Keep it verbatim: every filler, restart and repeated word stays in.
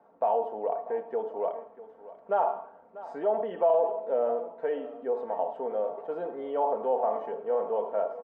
包出来，可以丢出来。那使用 B 包，呃，可以有什么好处呢？就是你有很多 function，有很多 class，